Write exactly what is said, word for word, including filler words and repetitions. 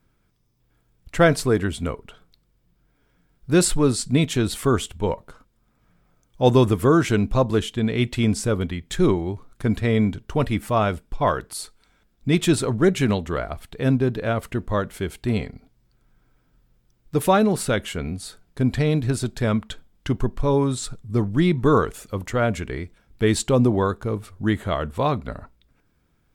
Translator's note. This was Nietzsche's first book. Although the version published in eighteen seventy-two contained twenty-five parts, Nietzsche's original draft ended after part fifteen. The final sections contained his attempt to propose the rebirth of tragedy based on the work of Richard Wagner.